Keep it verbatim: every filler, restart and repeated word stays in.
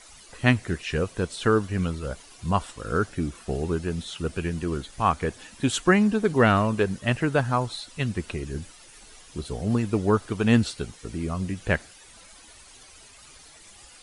handkerchief that served him as a muffler, to fold it and slip it into his pocket, to spring to the ground and enter the house indicated, was only the work of an instant for the young detective.